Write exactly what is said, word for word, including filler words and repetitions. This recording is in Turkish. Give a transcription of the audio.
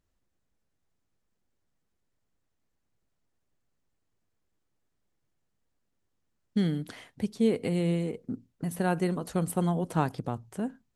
Hmm. Peki e, mesela derim atıyorum sana o takip attı.